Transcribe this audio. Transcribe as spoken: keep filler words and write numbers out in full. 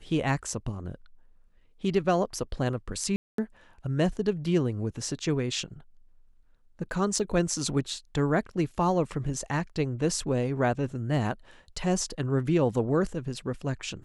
he acts upon it. He develops a plan of procedure, a method of dealing with the situation. The consequences which directly follow from his acting this way rather than that test and reveal the worth of his reflection.